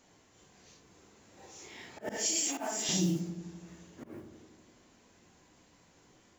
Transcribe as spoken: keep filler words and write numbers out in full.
Очисти мозги.